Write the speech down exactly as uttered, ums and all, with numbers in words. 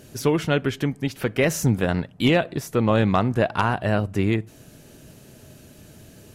so schnell bestimmt nicht vergessen werden. Er ist der neue Mann der A R D.